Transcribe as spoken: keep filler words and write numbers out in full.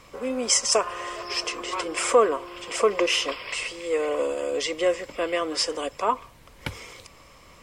Oui, oui, c'est ça. J'étais, j'étais une folle, hein. J'étais une folle de chien. Puis euh, j'ai bien vu que ma mère ne céderait pas.